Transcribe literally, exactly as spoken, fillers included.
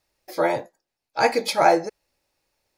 different. I could try this.